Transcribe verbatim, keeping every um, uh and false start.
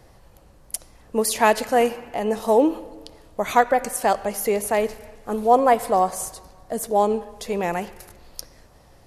Most tragically, in the home, where heartbreak is felt by suicide, and one life lost is one too many.